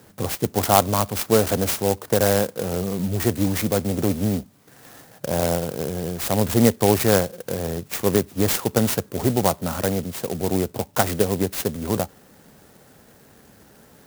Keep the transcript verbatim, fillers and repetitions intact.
prostě pořád má to svoje řemeslo, které může využívat někdo jiný. Samozřejmě to, že člověk je schopen se pohybovat na hraně více oborů, je pro každého vědce výhoda.